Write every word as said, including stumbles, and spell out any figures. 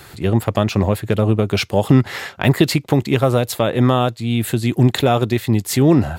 mit Ihrem Verband schon häufiger darüber gesprochen. Ein Kritikpunkt Ihrerseits war immer die für Sie unklare Definition